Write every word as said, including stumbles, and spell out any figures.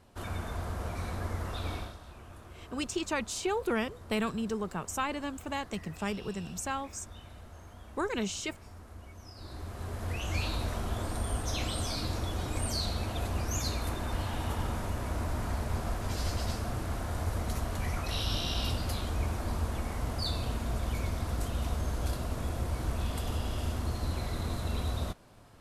And we teach our children they don't need to look outside of them for that. They can find it within themselves. We're going to shift.